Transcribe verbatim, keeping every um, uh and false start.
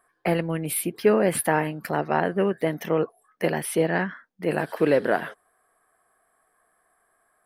El municipio está enclavado dentro de la Sierra de la Culebra.